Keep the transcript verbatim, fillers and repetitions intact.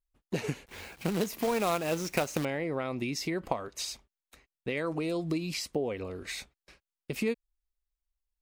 From this point on, as is customary around these here parts, there will be spoilers. If you